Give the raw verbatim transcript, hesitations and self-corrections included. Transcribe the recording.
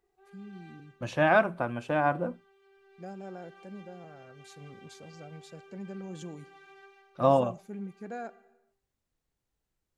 في مشاعر بتاع المشاعر ده. لا لا لا التاني ده مش مش قصدي على المشاهد، التاني ده اللي هو جوي. كذا اه فيلم كده